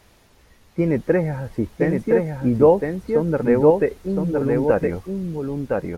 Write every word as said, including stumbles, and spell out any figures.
Tiene tres asistencias y dos son de rebote involuntario.